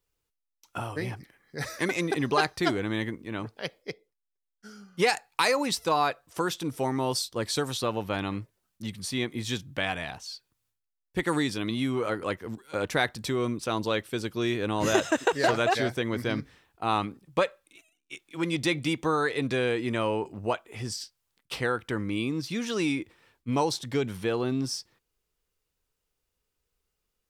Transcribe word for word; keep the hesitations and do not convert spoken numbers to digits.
Oh, yeah. and, and, and you're black too. And I mean, I can, you know. Right. Yeah, I always thought, first and foremost, like surface level Venom, you can see him, he's just badass. Pick a reason. I mean, you are like attracted to him, sounds like, physically and all that. yeah, so that's yeah. your thing with mm-hmm. him. Um, but when you dig deeper into, you know, what his character means, usually most good villains